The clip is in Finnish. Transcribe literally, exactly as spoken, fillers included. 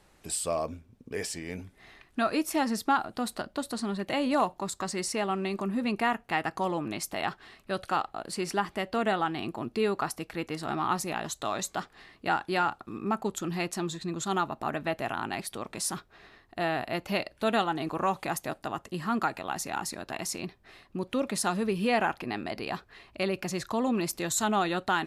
saa esiin? No itse asiassa mä tuosta sanoisin, että ei ole, koska siis siellä on niin kuin hyvin kärkkäitä kolumnisteja, jotka siis lähtee todella niin kuin tiukasti kritisoimaan asiaa jos toista. Ja, ja mä kutsun heitä semmoisiksi niin kuin sananvapauden veteraaneiksi Turkissa. Että he todella niin kuin rohkeasti ottavat ihan kaikenlaisia asioita esiin. Mutta Turkissa on hyvin hierarkinen media. Eli siis kolumnisti, jos sanoo jotain